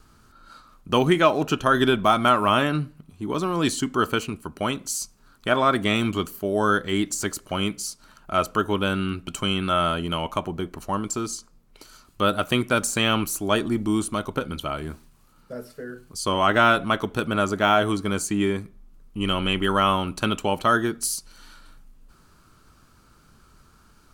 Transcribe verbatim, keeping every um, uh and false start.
Though he got ultra-targeted by Matt Ryan, he wasn't really super efficient for points. He had a lot of games with four, eight, six points uh, sprinkled in between, uh, you know, a couple big performances. But I think that Sam slightly boosts Michael Pittman's value. That's fair. So I got Michael Pittman as a guy who's going to see, you know, maybe around ten to twelve targets.